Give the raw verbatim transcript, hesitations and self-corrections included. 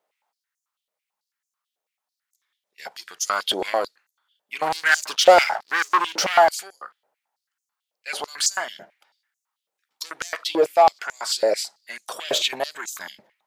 Yeah, people try too hard. You don't even have to try. What, what are you trying for? That's what I'm saying. Go back to your thought process and question everything.